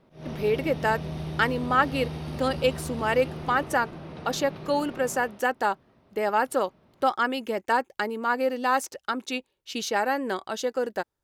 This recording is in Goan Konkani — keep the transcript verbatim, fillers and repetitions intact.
भेट घेतात आनी मागीर थंय एक सुमारेक पांचांक अशें कौल प्रसाद जाता देवाचो तो आमी घेतात आनी मागीर लास्ट आमची शिशारान्न अशें करता